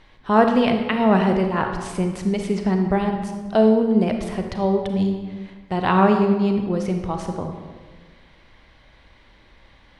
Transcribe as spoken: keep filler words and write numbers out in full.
Hardly an hour had elapsed since Missus Van Brandt's own lips had told me that our union was impossible.